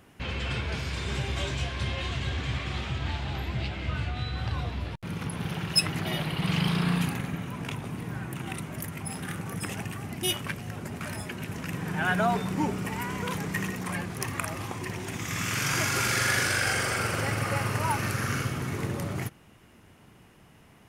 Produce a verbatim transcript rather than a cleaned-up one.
Là đâu?